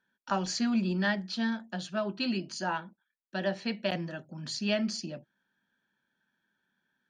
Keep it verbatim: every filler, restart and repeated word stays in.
El seu llinatge es va utilitzar per a fer prendre consciència.